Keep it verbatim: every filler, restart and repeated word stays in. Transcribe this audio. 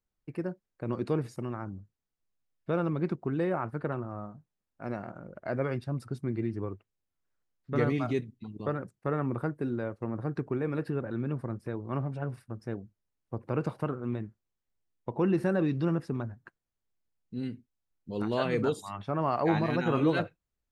كده كانوا ايطالي في الثانويه العامه. فانا لما جيت الكليه، على فكره انا انا اداب عين شمس قسم انجليزي برضه. فانا جميل لما جدا والله. فانا فانا لما دخلت ال... فلما دخلت الكليه ما لقيتش غير الماني وفرنساوي، وانا ما فهمش حاجه في الفرنساوي، فاضطريت اختار الالماني. فكل سنه بيدونا نفس المنهج، امم عشان والله لا بص، عشان انا اول مره يعني انا اذاكر هقول اللغه. لك